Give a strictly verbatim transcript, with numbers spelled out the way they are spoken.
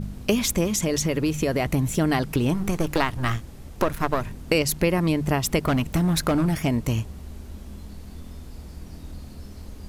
Este es el servicio de atención al cliente de Klarna. Por favor, espera mientras te conectamos con un agente.